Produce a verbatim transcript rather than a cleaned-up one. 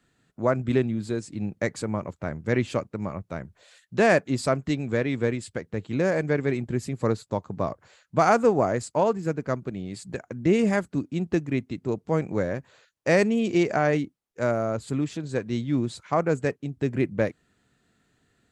one billion users in X amount of time, very short amount of time. That is something very, very spectacular and very, very interesting for us to talk about. But otherwise, all these other companies, they have to integrate it to a point where any A I uh, solutions that they use, how does that integrate back